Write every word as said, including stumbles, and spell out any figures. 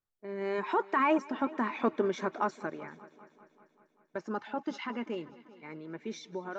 آه، حط، عايز تحط حط، مش هتأثر يعني. بس ما تحطش حاجة تاني، يعني مفيش بهارات